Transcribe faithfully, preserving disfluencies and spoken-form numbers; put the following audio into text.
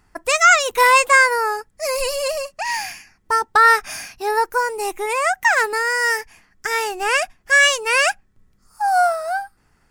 お手紙書いたの。パパ、喜んでくれるかな？愛ね、愛ね。